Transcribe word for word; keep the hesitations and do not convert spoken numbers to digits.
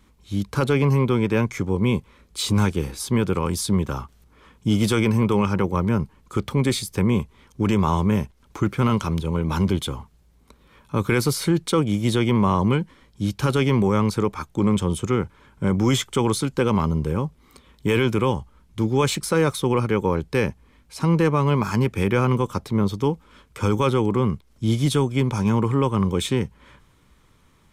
이타적인 행동에 대한 규범이 진하게 스며들어 있습니다. 이기적인 행동을 하려고 하면 그 통제 시스템이 우리 마음에 불편한 감정을 만들죠. 그래서 슬쩍 이기적인 마음을 이타적인 모양새로 바꾸는 전술을 무의식적으로 쓸 때가 많은데요. 예를 들어 누구와 식사 약속을 하려고 할 때 상대방을 많이 배려하는 것 같으면서도 결과적으로는 이기적인 방향으로 흘러가는 것이